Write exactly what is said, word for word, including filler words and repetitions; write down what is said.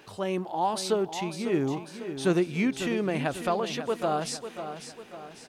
claim also to you, so that you too may have fellowship with us.